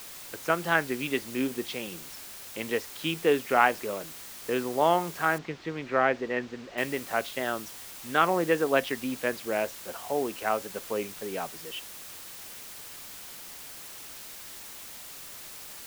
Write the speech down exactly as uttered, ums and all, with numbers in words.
But sometimes if you just move the chains and just keep those drives going, those long time consuming drives that end in, end in touchdowns, not only does it let your defense rest, but holy cow, is it deflating for the opposition.